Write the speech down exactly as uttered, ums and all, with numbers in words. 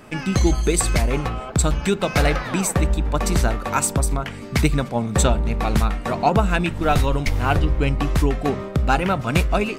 Twenty को best variant छ त्यो तपाईलाई बीस देखि पच्चीस हजार को आसपासमा देख्न पाउनुहुन्छ नेपालमा। र अब हामी कुरा गरौँ नार्जो ट्वेंटी प्रो को बारेमा भने अहिले